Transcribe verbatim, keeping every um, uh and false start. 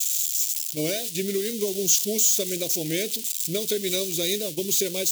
não é? Diminuímos alguns custos também da Fomento, não terminamos ainda, vamos ser mais